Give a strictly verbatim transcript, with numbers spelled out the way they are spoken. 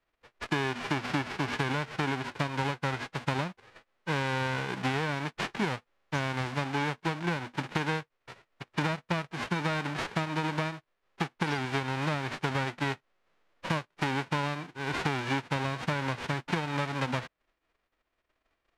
işte bu, bu, bu şeyler şöyle bir skandala karıştı falan e, diye yani çıkıyor. Yani en azından bu yapılabiliyor. Yani Türkiye'de iktidar partisine dair bir skandalı ben Türk televizyonunda hani işte belki Fox T V falan e, Sözcüğü falan saymazsan ki onların da baş